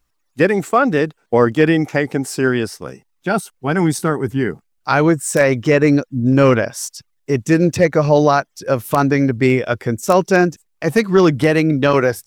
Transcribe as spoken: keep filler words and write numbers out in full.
Getting funded or getting taken seriously? Jess, why don't we start with you? I would say getting noticed. It didn't take a whole lot of funding to be a consultant. I think really getting noticed